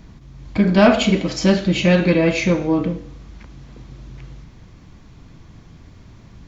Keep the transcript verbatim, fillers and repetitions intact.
когда в череповце отключают горячую воду?